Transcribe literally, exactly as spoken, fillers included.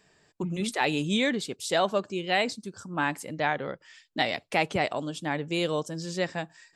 Goed, nu sta je hier, dus je hebt zelf ook die reis natuurlijk gemaakt. En daardoor, nou ja, kijk jij anders naar de wereld. En ze zeggen,